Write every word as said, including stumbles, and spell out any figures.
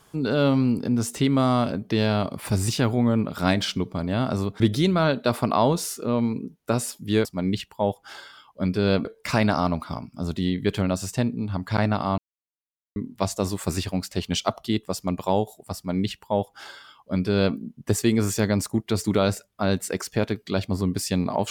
ähm, in das Thema der Versicherungen reinschnuppern, ja? Also, wir gehen mal davon aus, ähm, dass wir es man nicht braucht und, äh, keine Ahnung haben. Also, die virtuellen Assistenten haben keine Ahnung, was da so versicherungstechnisch abgeht, was man braucht, was man nicht braucht. Und, äh, deswegen ist es ja ganz gut, dass du da als als Experte gleich mal so ein bisschen auf